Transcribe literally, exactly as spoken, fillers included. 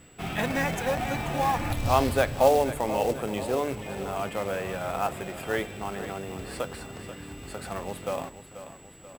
And that's it, the quad. I'm Zach Pole, I'm from Auckland, New Zealand, and uh, I drive a uh, R thirty-three nineteen ninety-six, six hundred horsepower.